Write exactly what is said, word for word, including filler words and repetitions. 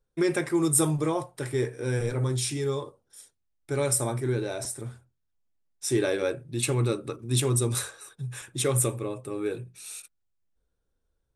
in mente anche uno Zambrotta che eh, era mancino, però stava anche lui a destra. Sì, dai, vai, diciamo, da- da- diciamo, Zam- diciamo Zambrotta, va bene.